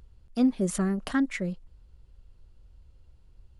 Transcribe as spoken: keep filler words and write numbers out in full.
in his own country.